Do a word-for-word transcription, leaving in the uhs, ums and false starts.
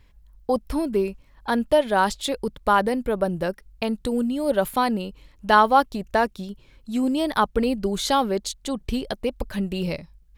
ਉੱਥੋਂ ਦੇ ਅੰਤਰਰਾਸ਼ਟਰੀ ਉਤਪਾਦਨ ਪ੍ਰਬੰਧਕ ਐਂਟੋਨੀਓ ਰੱਫਾ ਨੇ ਦਾਅਵਾ ਕੀਤਾ ਕਿ ਯੂਨੀਅਨ ਆਪਣੇ ਦੋਸ਼ਾਂ ਵਿੱਚ ਝੂਠੀ ਅਤੇ ਪਖੰਡੀ ਹੈ।